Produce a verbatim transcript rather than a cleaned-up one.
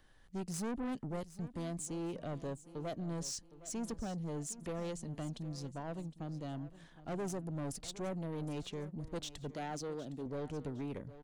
The exuberant wit and fancy of the Philetonist seized upon his various inventions, evolving from them others of the most extraordinary nature with which to bedazzle and bewilder the reader.